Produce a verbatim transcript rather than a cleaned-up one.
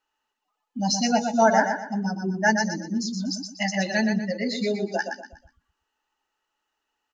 La seva flora, amb abundants endemismes, és de gran interès geobotànic.